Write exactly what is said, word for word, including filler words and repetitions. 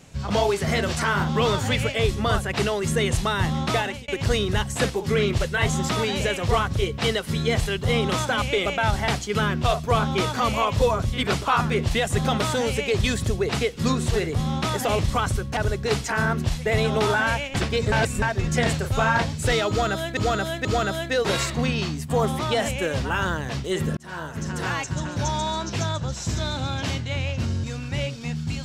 I'm always ahead of time. Rolling free for eight months, I can only say it's mine. Gotta keep it clean, not simple green, but nice and squeezed as a rocket. In a Fiesta, there ain't no stopping. About hatchy line, up rocket, come hardcore, even pop it. Fiesta coming soon, so get used to it, get loose with it. It's all a process, having a good times, that ain't no lie. So get inside and testify. Say I wanna, wanna, wanna feel the squeeze. Ford Fiesta line is the time. time. Like the warmth of a sunny day.